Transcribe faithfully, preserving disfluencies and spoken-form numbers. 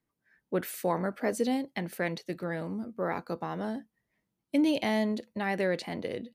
Would former president and friend to the groom, Barack Obama? In the end, neither attended.